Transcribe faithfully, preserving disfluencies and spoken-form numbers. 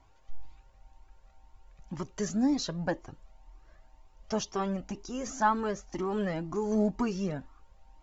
Вот ты знаешь об этом? То, что они такие самые стрёмные, глупые.